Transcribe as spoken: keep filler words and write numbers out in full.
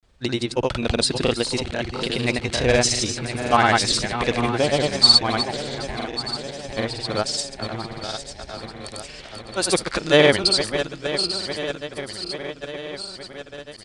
leaves open the possibility that connectivity minus between let's look at the